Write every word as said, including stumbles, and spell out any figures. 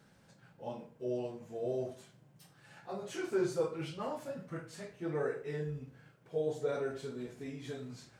on all involved. And the truth is that there's nothing particular in Paul's letter to the Ephesians